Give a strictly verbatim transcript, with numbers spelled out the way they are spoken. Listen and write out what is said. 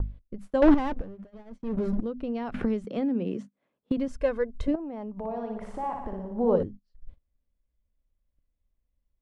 It so happened that as he was looking out for his enemies, he discovered two men boiling sap in the woods.